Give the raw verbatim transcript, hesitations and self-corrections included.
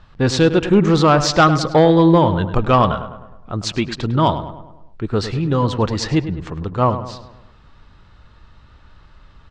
They say that Hoodrazai stands all alone in Pagana and speaks to none, because he knows what is hidden from the gods.